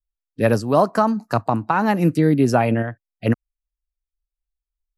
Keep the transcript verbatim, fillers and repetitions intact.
Let us welcome Kapampangan interior designer